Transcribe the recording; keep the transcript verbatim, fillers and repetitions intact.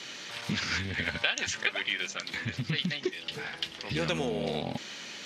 誰ですか、ブリードさんって。絶対いないんだよな。いやでも